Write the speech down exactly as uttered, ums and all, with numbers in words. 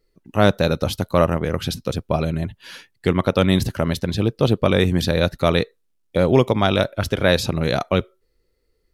rajoitteita tuosta koronaviruksesta tosi paljon, niin kyllä mä katsoin Instagramista, niin siellä oli tosi paljon ihmisiä, jotka oli ulkomaille asti reissannut ja oli